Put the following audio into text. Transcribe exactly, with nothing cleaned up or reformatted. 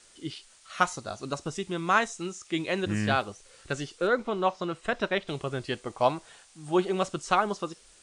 Ich hasse das. Und das passiert mir meistens gegen Ende des hm. Jahres. Dass ich irgendwann noch so eine fette Rechnung präsentiert bekomme, wo ich irgendwas bezahlen muss, was ich